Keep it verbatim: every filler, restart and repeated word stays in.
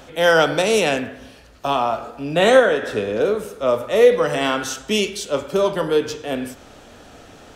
Aramaean uh, narrative of Abraham speaks of pilgrimage and